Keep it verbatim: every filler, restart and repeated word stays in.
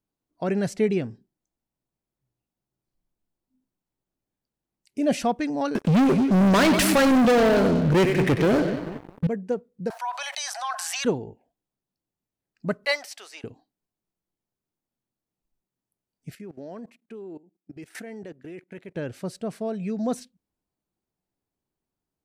or in a stadium. In a shopping mall, you might find a great cricketer, but the, the probability is not zero, but tends to zero. If you want to befriend a great cricketer, first of all, you must